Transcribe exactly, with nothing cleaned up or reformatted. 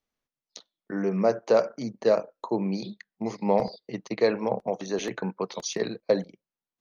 Le Mata-Ida Komi mouvement est également envisagé comme potentiel allié.